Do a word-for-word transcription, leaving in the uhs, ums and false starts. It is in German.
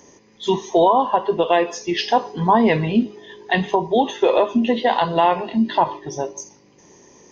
Zuvor hatte bereits die Stadt Miami ein Verbot für öffentliche Anlagen in Kraft gesetzt.